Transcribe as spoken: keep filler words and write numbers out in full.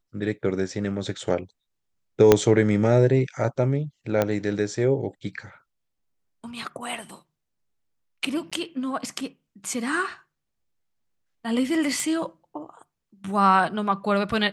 un director de cine homosexual. Todo sobre mi madre, Átame, La ley del deseo o Kika. No me acuerdo. Creo que no, es que será la ley del deseo. Oh, buah, no me acuerdo. Voy a poner